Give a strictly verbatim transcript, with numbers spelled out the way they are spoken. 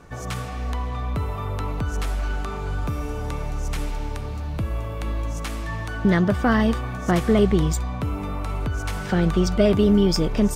Number five, by Play Bees. Find these baby music and